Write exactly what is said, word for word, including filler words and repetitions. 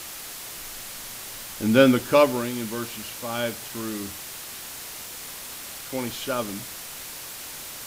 And then the covering in verses five through twenty-seven.